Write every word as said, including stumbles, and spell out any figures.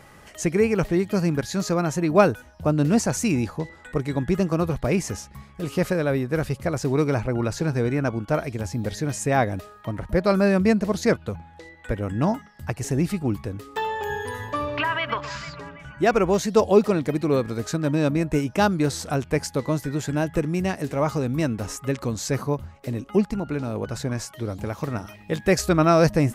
Se cree que los proyectos de inversión se van a hacer igual, cuando no es así, dijo, porque compiten con otros países. El jefe de la billetera fiscal aseguró que las regulaciones deberían apuntar a que las inversiones se hagan, con respeto al medio ambiente, por cierto, pero no a que se dificulten. Clave dos. Y a propósito, hoy con el capítulo de protección del medio ambiente y cambios al texto constitucional termina el trabajo de enmiendas del Consejo en el último pleno de votaciones durante la jornada. El texto emanado de esta instancia